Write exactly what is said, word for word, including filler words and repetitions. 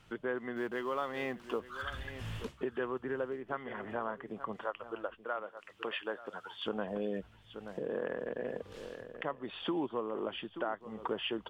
i termini del regolamento, e devo dire la verità, mi capitava anche di incontrarlo per la strada, perché poi Celeste è una persona che, eh, che ha vissuto la, la città in cui ha scelto